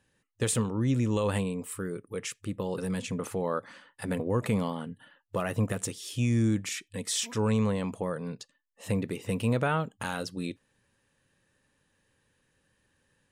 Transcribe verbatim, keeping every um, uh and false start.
There's some really low-hanging fruit, which people, as I mentioned before, have been working on. But I think that's a huge and extremely important thing to be thinking about as we